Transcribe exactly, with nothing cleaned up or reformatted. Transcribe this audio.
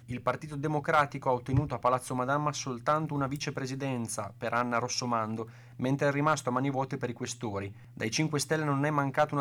Il Partito Democratico ha ottenuto a Palazzo Madama soltanto una vicepresidenza per Anna Rossomando, mentre è rimasto a mani vuote per i questori. Dai cinque Stelle non è mancato una